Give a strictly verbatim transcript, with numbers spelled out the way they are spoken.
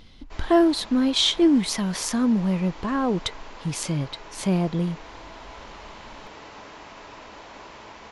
"Suppose my shoes are somewhere about," he said sadly.